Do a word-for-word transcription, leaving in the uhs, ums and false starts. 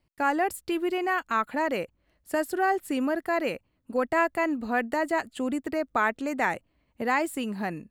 Colors TV ᱨᱮᱱᱟᱜ ᱟᱠᱷᱲᱟ ᱨᱮ ᱥᱚᱥᱩᱨᱟᱞ ᱥᱤᱢᱟᱨ ᱠᱟ ᱨᱮ ᱜᱚᱴᱟ ᱟᱠᱟᱱ ᱵᱷᱚᱨᱫᱟᱡᱽ ᱟᱜ ᱪᱩᱨᱤᱛ ᱨᱮ ᱯᱟᱴᱷ ᱞᱮᱫᱟᱭ ᱨᱟᱭᱥᱤᱝᱦᱚᱱ ᱾